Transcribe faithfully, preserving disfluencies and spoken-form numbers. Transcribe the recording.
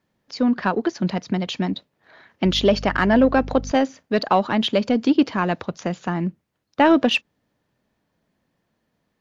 K U-Gesundheitsmanagement. Ein schlechter analoger Prozess wird auch ein schlechter digitaler Prozess sein. Darüber